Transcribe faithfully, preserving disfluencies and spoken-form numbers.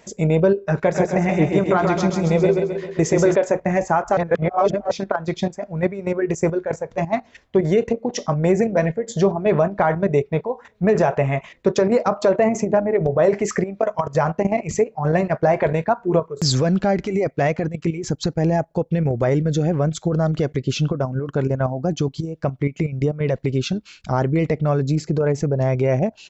Enable कर सकते हैं, एटीएम ट्रांजैक्शन इनेबल डिसेबल कर सकते हैं, साथ साथ ट्रांजैक्शंस हैं उन्हें भी इनेबल डिसेबल कर सकते हैं। तो ये थे कुछ अमेजिंग बेनिफिट्स जो हमें वन कार्ड में देखने को मिल जाते हैं। तो चलिए अब चलते हैं सीधा मेरे मोबाइल की स्क्रीन पर और जानते हैं इसे ऑनलाइन अप्लाई करने का पूरा प्रोसेस। वन कार्ड के लिए अप्लाई करने के लिए सबसे पहले आपको अपने मोबाइल में जो है वन स्कोर नाम की एप्लीकेशन को डाउनलोड कर लेना होगा, जो कि एक completely India made application RBL technologies के द्वारा इसे बनाया गया है।